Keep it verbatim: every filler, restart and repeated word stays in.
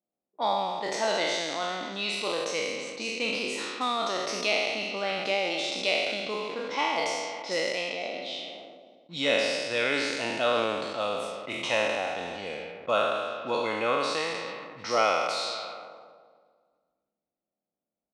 on the television, on news bulletins, do you think it's harder to get people engaged, to get people prepared to engage? Yes, there is an element of it can happen here, but what we're noticing, droughts,